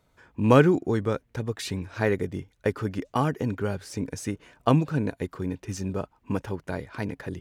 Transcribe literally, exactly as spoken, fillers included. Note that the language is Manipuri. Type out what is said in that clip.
ꯃꯔꯨꯑꯣꯏꯕ ꯊꯕꯛꯁꯤꯡ ꯍꯥꯏꯔꯒꯗꯤ ꯑꯩꯈꯣꯏꯒꯤ ꯑꯥꯔꯠ ꯑꯦꯟ ꯀ꯭ꯔꯥꯐꯁꯤꯡ ꯑꯁꯤ ꯑꯃꯨꯛ ꯍꯟꯅ ꯑꯩꯈꯣꯏꯅ ꯊꯤꯖꯤꯟꯕ ꯃꯊꯧ ꯇꯥꯏ ꯍꯥꯏꯅ ꯈꯜꯂꯤ꯫